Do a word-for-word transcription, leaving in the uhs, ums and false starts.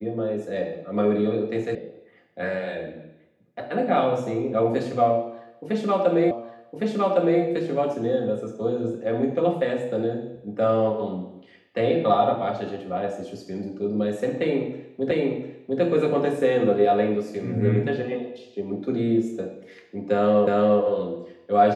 Viu, mas é, a maioria eu tenho certeza. É é legal, assim, é um festival o festival também o festival também, festival de cinema, essas coisas, é muito pela festa, né. Então, tem, claro, a parte a gente vai, assiste os filmes e tudo, mas sempre tem muita muita coisa acontecendo ali, além dos filmes, né, muita Uhum. gente, tem muito turista. Então, eu acho